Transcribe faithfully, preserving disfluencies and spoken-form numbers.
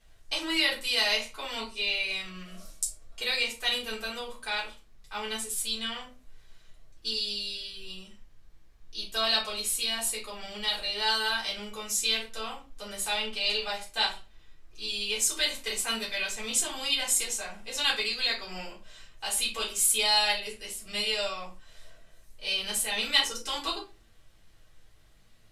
Es muy divertida, es como que mm, creo que están intentando buscar a un asesino y, y toda la policía hace como una redada en un concierto donde saben que él va a estar. Y es súper estresante, pero se me hizo muy graciosa. Es una película como así policial, es, es medio... Eh, no sé, a mí me asustó un poco.